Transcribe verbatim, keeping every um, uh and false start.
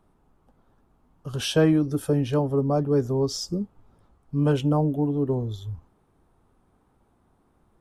Recheio de feijão vermelho é doce, mas não gorduroso.